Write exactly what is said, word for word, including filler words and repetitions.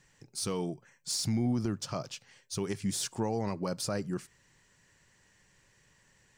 So smoother touch. So if you scroll on a website, you're